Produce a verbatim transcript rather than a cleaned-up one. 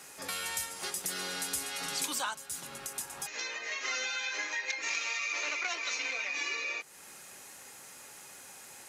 Scusate. Sono pronto, signore.